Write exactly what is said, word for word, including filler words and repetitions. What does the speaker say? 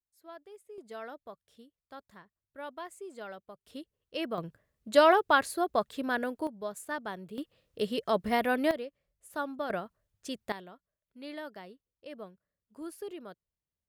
ସ୍ୱଦେଶୀ ଜଳପକ୍ଷୀ ତଥା ପ୍ରବାସୀ ଜଳପକ୍ଷୀ ଏବଂ ଜଳପାର୍ଶ୍ୱ ପକ୍ଷୀମାନଙ୍କୁ ବସା ବାନ୍ଧି ଏହି ଅଭୟାରଣ୍ୟରେ ସମ୍ବର, ଚିତାଲ, ନୀଳଗାଇ ଏବଂ ଘୁଷୁରି ମଧ୍ୟ